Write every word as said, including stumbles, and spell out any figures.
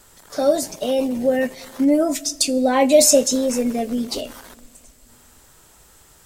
closed and were moved to larger cities in the region.